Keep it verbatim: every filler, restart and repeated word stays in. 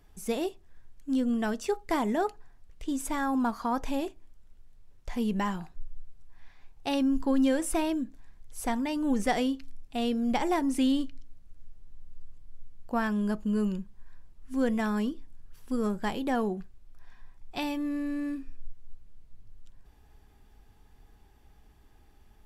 Dễ, nhưng nói trước cả lớp thì sao mà khó thế? Thầy bảo, em cố nhớ xem, sáng nay ngủ dậy, em đã làm gì? Quang ngập ngừng, vừa nói, vừa gãi đầu. Em...